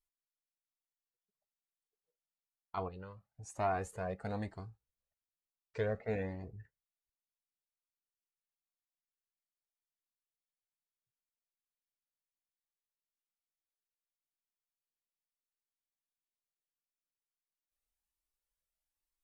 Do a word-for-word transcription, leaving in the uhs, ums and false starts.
Ah, bueno, está, está económico. Creo que